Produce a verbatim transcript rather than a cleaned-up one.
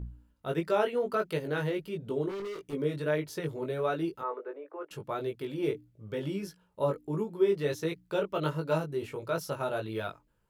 अधिकारियों का कहना है कि दोनों ने इमेज राइट्स से होने वाली आमदनी को छुपाने के लिए बेलीज़ और उरुग्वे जैसे कर पनाहगाह देशों का सहारा लिया।